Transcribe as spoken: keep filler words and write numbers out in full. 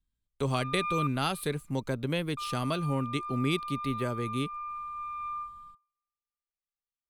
ਤੁਹਾਡੇ ਤੋਂ ਨਾ ਸਿਰਫ ਮੁਕੱਦਮੇ ਵਿੱਚ ਸ਼ਾਮਲ ਹੋਣ ਦੀ ਉਮੀਦ ਕੀਤੀ ਜਾਵੇਗੀ,